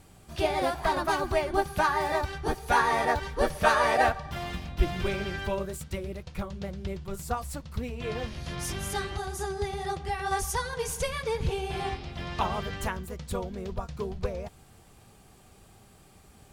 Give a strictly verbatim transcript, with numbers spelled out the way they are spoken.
Get up out of our way, we're fired up, we're fired up, we're fired up. Been waiting for this day to come and it was all so clear. Since I was a little girl, I saw me standing here. All the times they told me walk away.